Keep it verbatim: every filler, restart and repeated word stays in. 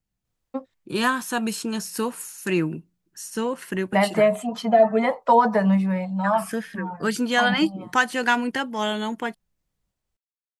E essa bichinha sofreu. Sofreu pra Deve tirar. ter sentido a agulha toda no joelho. Ela Nossa sofreu. Senhora, Hoje em dia ela nem tadinha. pode jogar muita bola, não pode.